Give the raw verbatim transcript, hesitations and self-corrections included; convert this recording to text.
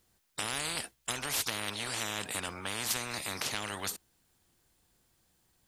I understand you had an amazing encounter with